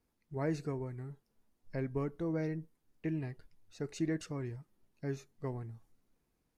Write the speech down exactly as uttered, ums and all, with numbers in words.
Vice-Governor Alberto Varentilnac succeeded Soria as governor.